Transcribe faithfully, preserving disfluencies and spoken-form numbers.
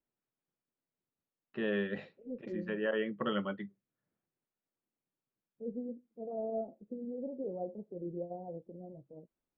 que, Eso que sí sí. sería bien problemático. Pues sí, pero sí, yo creo que igual preferiría vestirme mejor.